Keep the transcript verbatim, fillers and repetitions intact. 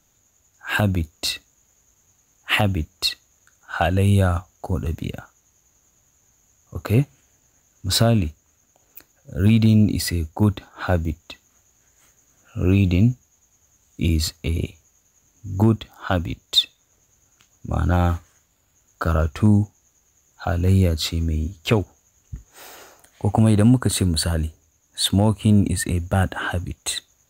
habit, habit, halayya ko ɗabi'a. Okay? Misali, reading is a good habit. Reading is a good habit. Ma'ana karatu halayya ce mai kyau. Ko kuma idan muka ce misali, smoking is a bad habit.